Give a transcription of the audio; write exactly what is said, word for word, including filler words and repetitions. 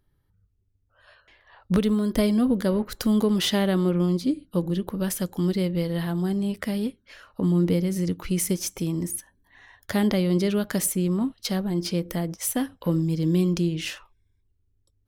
Buri muntu aine obuga bw'okutunga omushaara murungi ogurikubaasa kumureeberera hamwe n'eka ye omu mbeera ezirikuhiisa ekitiinisa kandi ayongyerwe akasiimo kyaba nikyetaagisa omu mirimo endiijo.